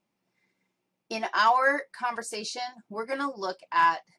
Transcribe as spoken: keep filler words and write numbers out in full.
In our conversation, we're going to look at